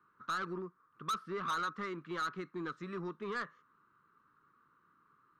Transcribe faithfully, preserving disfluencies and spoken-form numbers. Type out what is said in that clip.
बताए गुरु। तो बस ये हालत है, इनकी आंखें इतनी नशीली होती हैं